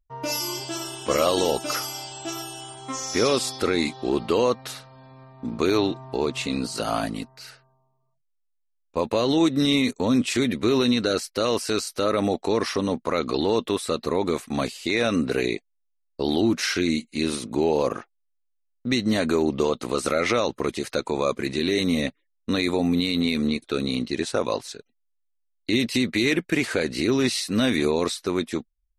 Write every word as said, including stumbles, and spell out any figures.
Пролог. Пестрый удод был очень занят. Пополудни он чуть было не достался старому коршуну Проглоту с отрогов Махендры, лучший из гор. Бедняга Удод возражал против такого определения, но его мнением никто не интересовался. И теперь приходилось наверстывать